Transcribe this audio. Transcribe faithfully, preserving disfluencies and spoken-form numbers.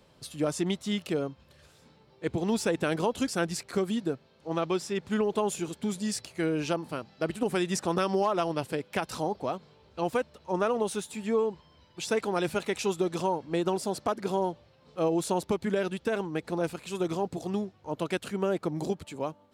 studio assez mythique. Et pour nous, ça a été un grand truc, c'est un disque Covid. On a bossé plus longtemps sur tout ce disque que jamais... Enfin, d'habitude, on fait des disques en un mois. Là, on a fait quatre ans, quoi. Et en fait, en allant dans ce studio, je savais qu'on allait faire quelque chose de grand, mais dans le sens pas de grand, euh, au sens populaire du terme, mais qu'on allait faire quelque chose de grand pour nous, en tant qu'être humain et comme groupe, tu vois.